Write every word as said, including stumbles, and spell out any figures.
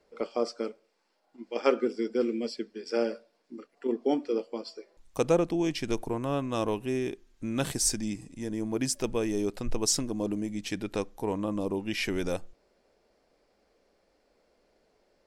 کا خاص کر بهر ګرځېدل مسې بې ځایه بلکې ټول قوم ته درخواست دی. قدر ته وایي چې د کرونا ناروغي نښې څه دي؟ یعنې یو مریض ته به یا یو تن ته به څنګه معلومیږي چې ده ته کرونا ناروغي شوې ده؟